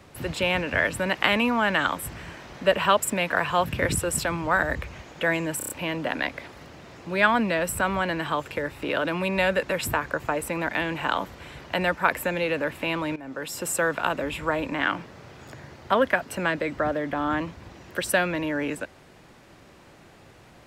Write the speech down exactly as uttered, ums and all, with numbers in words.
the janitors, and anyone else that helps make our healthcare system work during this pandemic. We all know someone in the healthcare field, and we know that they're sacrificing their own health and their proximity to their family members to serve others right now. I look up to my big brother, Don, for so many reasons.